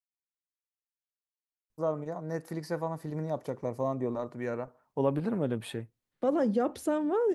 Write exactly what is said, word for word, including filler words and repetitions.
mı ya? Netflix'e falan filmini yapacaklar falan diyorlardı bir ara. Olabilir mi öyle bir şey? Valla yapsam var